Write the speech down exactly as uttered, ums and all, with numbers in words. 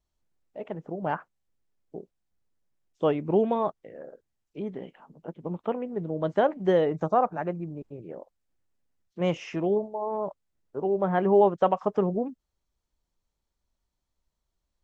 هي كانت روما يا احمد. طيب روما، آه، ايه ده يا احمد؟ هتبقى مختار مين من روما؟ انت ده انت تعرف الحاجات دي منين يا؟ ماشي روما. روما هل هو تبع خط الهجوم؟